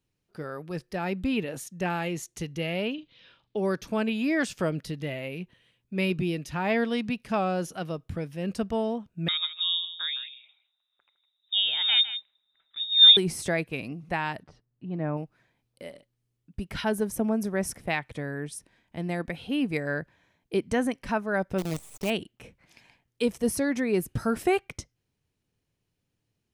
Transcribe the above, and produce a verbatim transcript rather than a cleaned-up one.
with diabetes dies today or twenty years from today may be entirely because of a preventable really striking that, you know, because of someone's risk factors and their behavior, it doesn't cover up a mistake. If the surgery is perfect,